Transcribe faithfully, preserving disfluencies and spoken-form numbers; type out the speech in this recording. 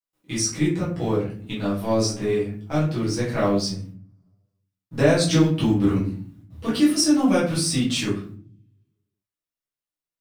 escrita por e na voz de Arthur Z. Krause. dez de outubro. Por que você não vai para o sítio?